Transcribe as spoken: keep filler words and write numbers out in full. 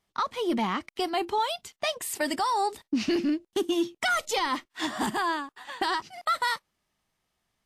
I'll pay you back. Get my point? Thanks for the gold. Gotcha!